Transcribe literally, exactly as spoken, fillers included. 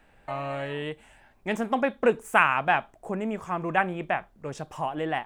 เอ้ยงั้นฉันต้องไปปรึกษาแบบคนที่มีความรู้ด้านนี้แบบโดยเฉพาะเลยแหละ